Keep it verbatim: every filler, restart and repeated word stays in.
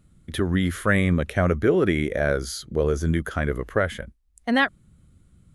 to reframe accountability as, well, as a new kind of oppression. And that